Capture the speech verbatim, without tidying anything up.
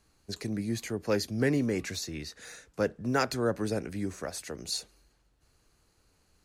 This can be used to replace many matrices, but not to represent view frustrums.